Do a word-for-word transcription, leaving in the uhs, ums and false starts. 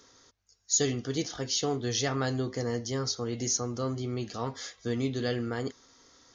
Seule une petite fraction de Germano-Canadiens sont les descendants d'immigrants venus de l'Allemagne.